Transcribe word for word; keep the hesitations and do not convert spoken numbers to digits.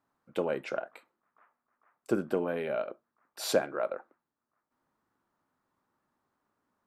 delay track, to the delay uh, send rather.